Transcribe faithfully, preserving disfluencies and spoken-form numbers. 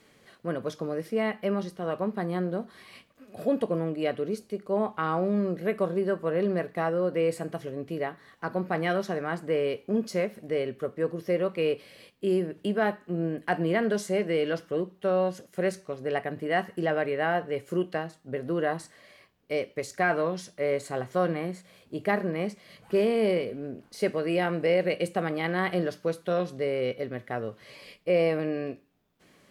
Bueno, pues como decía, hemos estado acompañando, junto con un guía turístico, a un recorrido por el mercado de Santa Florentina, acompañados además de un chef del propio crucero que iba admirándose de los productos frescos, de la cantidad y la variedad de frutas, verduras, eh, pescados, eh, salazones y carnes que se podían ver esta mañana en los puestos del mercado. Eh,